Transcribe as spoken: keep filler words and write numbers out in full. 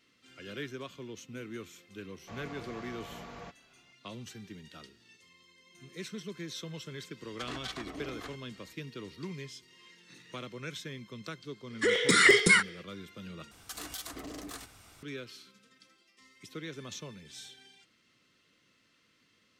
Hallaréis debajo los nervios de los nervios doloridos a un sentimental. Eso es lo que somos en este programa que espera de forma impaciente los lunes para ponerse en contacto con el mejor de la radio española. Historias, historias de masones.